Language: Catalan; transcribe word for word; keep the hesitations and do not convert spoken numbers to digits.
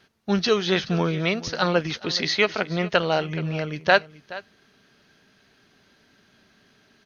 Uns lleugers moviments en la disposició fragmenten la linealitat